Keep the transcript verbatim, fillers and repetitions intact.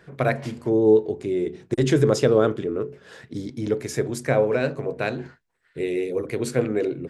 práctico o que de hecho es demasiado amplio, ¿no? Y, y lo que se busca ahora como tal, eh, o lo que buscan el-